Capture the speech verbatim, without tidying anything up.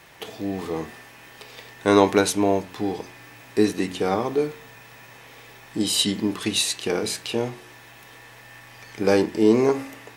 trouve un emplacement pour S D card, ici une prise casque, line in,